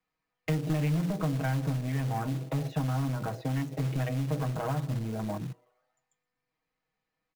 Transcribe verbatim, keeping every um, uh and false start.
El clarinete contralto en mi bemol es llamado en ocasiones el clarinete contrabajo en mi bemol.